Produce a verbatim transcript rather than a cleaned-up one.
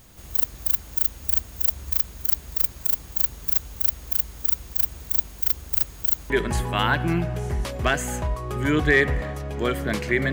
Wir uns fragen, was würde Wolfgang Clement